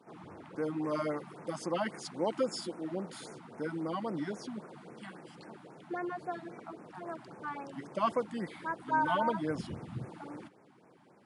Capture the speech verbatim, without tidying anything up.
denn äh, das Reich Gottes und den Namen Jesu. Mama, soll ich auch noch rein? Ich darf dich im Namen Jesu.